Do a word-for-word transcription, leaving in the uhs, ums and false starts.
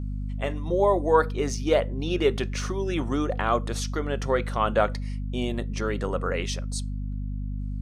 And more work is yet needed to truly root out discriminatory conduct in jury deliberations.